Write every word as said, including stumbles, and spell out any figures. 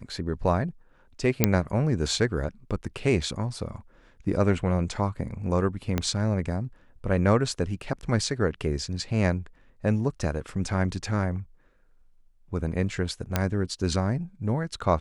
she replied, taking not only the cigarette, but the case also. The others went on talking. Loder became silent again, but I noticed that he kept my cigarette case in his hand and looked at it from time to time with an interest that neither its design nor its cost